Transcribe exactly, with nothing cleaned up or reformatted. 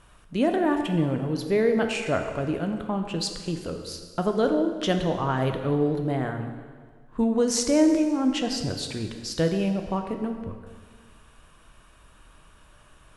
The other afternoon I was very much struck by the unconscious pathos of a little, gentle-eyed old man who was standing on Chestnut Street studying a pocket notebook.